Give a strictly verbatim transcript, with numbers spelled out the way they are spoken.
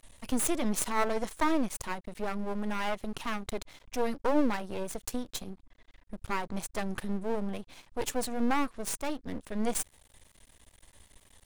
I consider Miss Harlowe the finest type of young woman I have encountered during all my years of teaching," replied Miss Duncan warmly, which was a remarkable statement from this